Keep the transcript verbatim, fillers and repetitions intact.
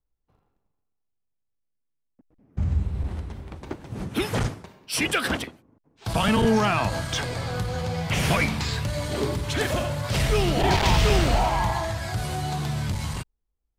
시작하지. Final round. Fight.